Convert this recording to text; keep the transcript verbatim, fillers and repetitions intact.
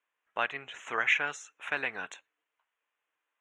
bei den Thrashers verlängert.